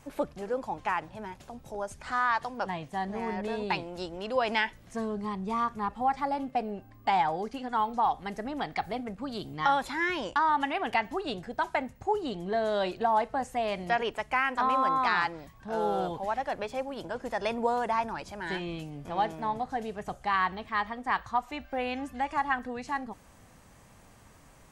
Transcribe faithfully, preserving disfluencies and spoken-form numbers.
ฝึกในเรื่องของการใช่ไหมต้องโพสท่าต้องแบบไหนจะนู่นนี่เรื่องแต่งหญิงนี่ด้วยนะเจองานยากนะเพราะว่าถ้าเล่นเป็นแต๋วที่น้องบอกมันจะไม่เหมือนกับเล่นเป็นผู้หญิงนะเออใช่เออมันไม่เหมือนกันผู้หญิงคือต้องเป็นผู้หญิงเลยร้อยเปอร์เซ็นต์จริตจักร้านจะไม่เหมือนกันถูกเพราะว่าถ้าเกิดไม่ใช่ผู้หญิงก็คือจะเล่นเวอร์ได้หน่อยใช่ไหมจริงแต่ว่าน้องก็เคยมีประสบการณ์นะคะทั้งจาก Coffee Prince นะคะทาง ทูวิชั่นของ